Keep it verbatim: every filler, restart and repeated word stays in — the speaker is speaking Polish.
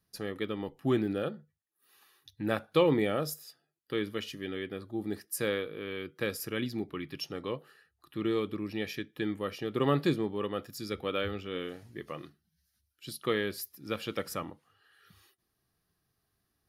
są, jak wiadomo, płynne. Natomiast to jest właściwie no, jedna z głównych ce, tez realizmu politycznego, który odróżnia się tym właśnie od romantyzmu, bo romantycy zakładają, że wie pan, wszystko jest zawsze tak samo.